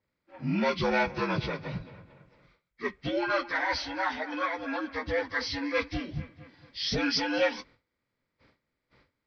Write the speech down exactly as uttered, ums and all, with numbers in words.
मैं जवाब देना चाहता हूं कि तूने कहा सुना हमने, अब मन के तौर पर सुन ले तू, सुन सुन लोग।